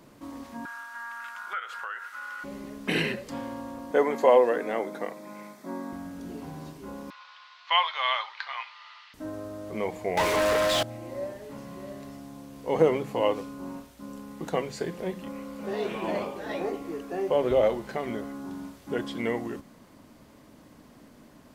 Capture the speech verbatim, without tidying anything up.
Let us pray. Heavenly Father, right now we come. Father God, we come for no form, no fashion. Oh, Heavenly Father, we come to say thank you. Thank you. Thank you. Thank you. Father God, we come to let you know we're